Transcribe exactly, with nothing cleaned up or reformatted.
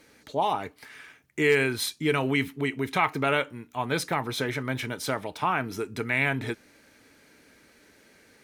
apply is, you know, we've we, we've talked about it on this conversation, mentioned it several times, that demand has